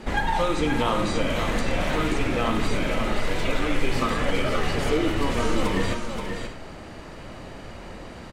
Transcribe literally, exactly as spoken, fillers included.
Closing down sales. Closing down sales. Everything must be.